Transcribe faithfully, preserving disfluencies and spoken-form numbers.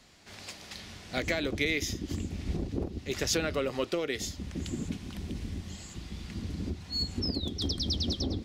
Acá lo que es esta zona con los motores.